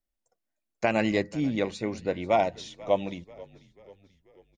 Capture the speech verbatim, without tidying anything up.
Tant el llatí i els seus derivats com l'italià